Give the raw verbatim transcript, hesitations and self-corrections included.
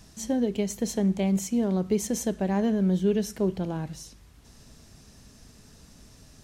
d'aquesta sentència a la peça separada de mesures cautelars.